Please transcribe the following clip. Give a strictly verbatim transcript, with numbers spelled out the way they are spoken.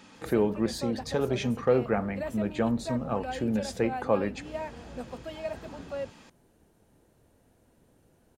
Field receives television programming from the Johnson Altoona State College.